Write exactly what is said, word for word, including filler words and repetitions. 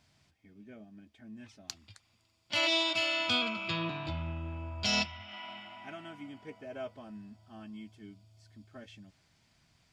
Here we go. I'm going to turn this on. I don't know if you can pick that up on, on YouTube. It's compression.